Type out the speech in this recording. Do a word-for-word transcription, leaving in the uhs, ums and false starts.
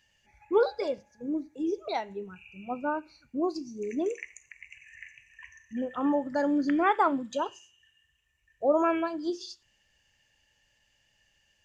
Muz da ezdim. Muz ezilmeyen bir madde. Muza, muz yiyelim. Ama o kadar muzu nereden bulacağız? Ormandan geç.